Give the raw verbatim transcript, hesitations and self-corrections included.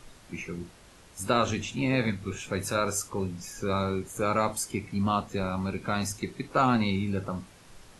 się zdarzyć, nie wiem, to szwajcarsko, arabskie klimaty, amerykańskie. Pytanie, ile tam